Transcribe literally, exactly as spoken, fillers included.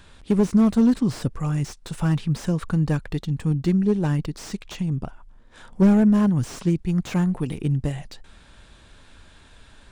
He was not a little surprised to find himself conducted into a dimly lighted sick chamber, where a man was sleeping tranquilly in bed.